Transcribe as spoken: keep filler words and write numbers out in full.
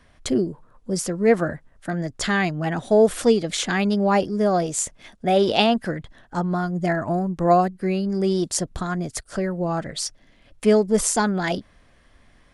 too, was the river from the time when a whole fleet of shining white lilies lay anchored among their own broad green leaves upon its clear waters, filled with sunlight,